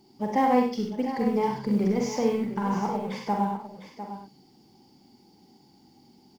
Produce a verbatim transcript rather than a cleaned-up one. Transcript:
Бата аҕай киирбит күнээх күндэлэс сайын ааһа оҕустаҕа